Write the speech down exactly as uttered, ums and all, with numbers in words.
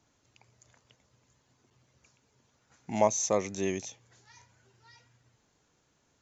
массаж девять